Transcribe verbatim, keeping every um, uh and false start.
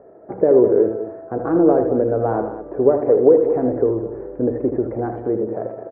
their odours and analyse them in the lab to work out which chemicals the mosquitoes can actually detect.